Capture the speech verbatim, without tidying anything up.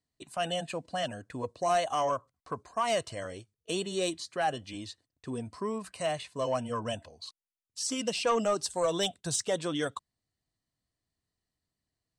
Financial Planner to apply our proprietary eighty-eight strategies to improve cash flow on your rentals. See the show notes for a link to schedule your